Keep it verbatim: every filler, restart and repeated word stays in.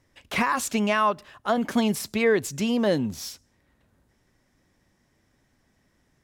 casting out unclean spirits, demons.